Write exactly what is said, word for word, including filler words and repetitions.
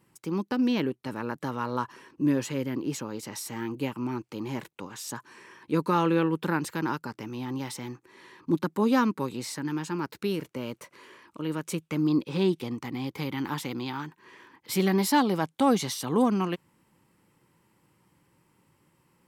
Mutta miellyttävällä tavalla myös heidän isoisässään Guermantin herttuassa, joka oli ollut Ranskan akatemian jäsen, mutta pojanpojissa nämä samat piirteet olivat sittemmin heikentäneet heidän asemiaan, sillä ne sallivat toisessa luonnollisessa